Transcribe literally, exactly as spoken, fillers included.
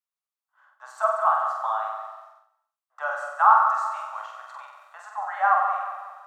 The subconscious mind does not distinguish between physical reality